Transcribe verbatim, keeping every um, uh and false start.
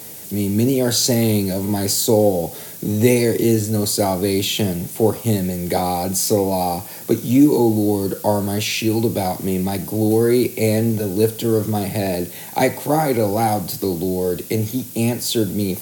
I mean, many are saying of my soul, there is no salvation for him in God, Selah. But you, O Lord, are my shield about me, my glory and the lifter of my head. I cried aloud to the Lord, and he answered me